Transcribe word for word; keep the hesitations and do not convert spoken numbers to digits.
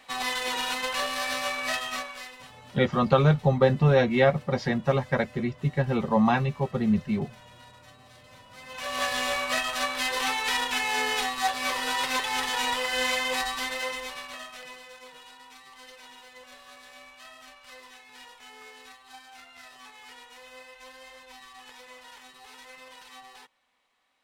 El frontal del convento de Aguiar presenta las características del románico primitivo.